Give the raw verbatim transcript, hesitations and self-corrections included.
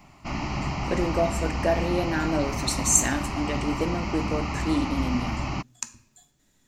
Rydw i'n goffod gyrru yn aml wythnos nesaf, ond rydw i ddim yn gwybod pryd yn union.